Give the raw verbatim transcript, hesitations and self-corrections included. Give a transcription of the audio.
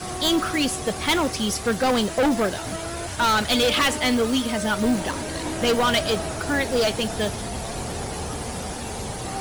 increased the penalties for going over them, um, and it has, and the league has not moved on it. They want to. It currently, I think the